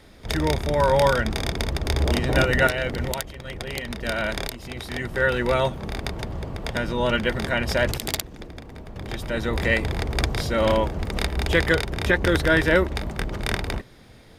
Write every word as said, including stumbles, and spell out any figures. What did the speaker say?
two oh four Orin. He's another guy I've been watching lately, and uh, he seems to do fairly well. Has a lot of different kind of sets. Just does okay. So check out, check those guys out.